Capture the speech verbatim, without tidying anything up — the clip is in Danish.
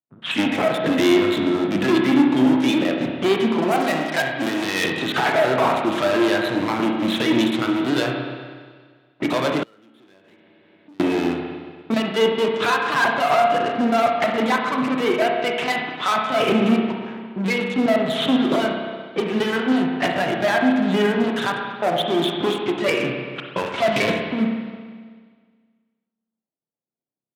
Sygeplejersker, læger og så videre. Vi ved, det er en god del af dem. Det er de gode mennesker. Men øh, til skræk og advarsel for alle jer, som har de svage mistanke, ved hvad? Det kan godt være, det er liv til hver dag. Øh. Men det, det fratager altså også, når altså jeg konkluderer, at det kan fratage en liv, hvis man syder et ledende, altså et verdens ledende kræftforskningshospital for næsten